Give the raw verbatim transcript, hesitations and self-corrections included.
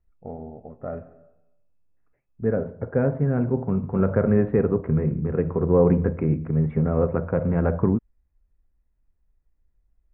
o, o tal. Verás, acá hacen algo con, con la carne de cerdo que me, me recordó ahorita que, que mencionabas la carne a la cruz.